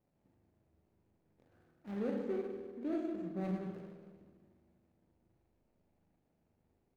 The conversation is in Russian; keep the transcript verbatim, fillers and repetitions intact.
Алексей весь сборник.